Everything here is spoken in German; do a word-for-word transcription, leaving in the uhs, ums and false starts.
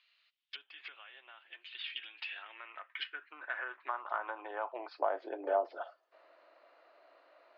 Wird diese Reihe nach endlich vielen Termen abgeschnitten, erhält man eine Näherungsweise Inverse.